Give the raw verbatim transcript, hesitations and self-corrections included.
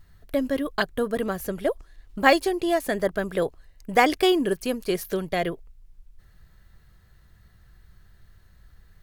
September, October మాసంలో భైఝుంటియా సందర్భంలో దల్కై నృత్యం చేస్తుంటారు.